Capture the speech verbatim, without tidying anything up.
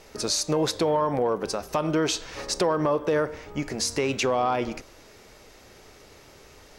It's a snowstorm or if it's a thunderstorm out there, you can stay dry. You can